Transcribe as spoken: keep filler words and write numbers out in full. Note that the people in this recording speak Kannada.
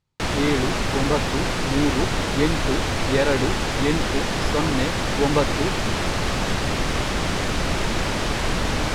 ಏಳು ಒಂಬತ್ತು ಮೂರು ಎಂಟು ಎರಡು ಎಂಟು ಸೊನ್ನೆ ಒಂಬತ್ತು